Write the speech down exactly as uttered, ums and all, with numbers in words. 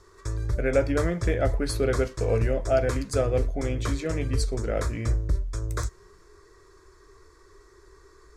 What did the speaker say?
Relativamente a questo repertorio ha realizzato alcune incisioni discografiche.